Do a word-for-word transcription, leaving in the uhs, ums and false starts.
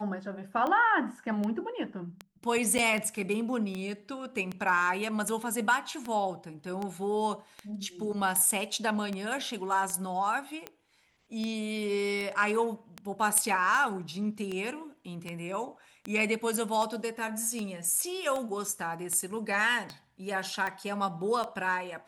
mas já ouvi falar, diz que é muito bonito. Pois é, diz que é bem bonito, tem praia, mas eu vou fazer bate e volta. Então eu vou, tipo, Uhum. umas sete da manhã, chego lá às nove, e aí eu vou passear o dia inteiro, entendeu? E aí depois eu volto de tardezinha. Se eu gostar desse lugar e achar que é uma boa praia